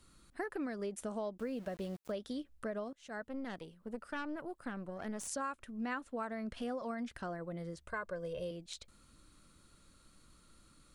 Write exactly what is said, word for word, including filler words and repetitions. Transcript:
Herkimer leads the whole breed by being flaky, brittle, sharp, and nutty, with a crumb that will crumble and a soft, mouth-watering pale orange color when it is properly aged.